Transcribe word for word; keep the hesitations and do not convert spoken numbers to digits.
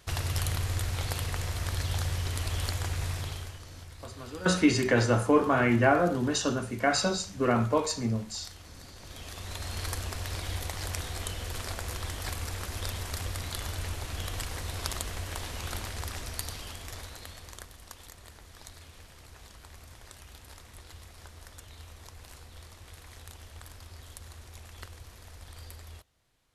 Les mesures físiques de forma aïllada només són eficaces durant pocs minuts.